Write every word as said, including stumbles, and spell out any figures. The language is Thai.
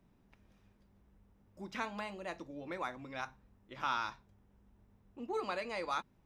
กูช่างแม่งก็ได้ตัวกูไม่ไหวกับมึงละไอ้ห่ามึงพูดออกมาได้ไงวะ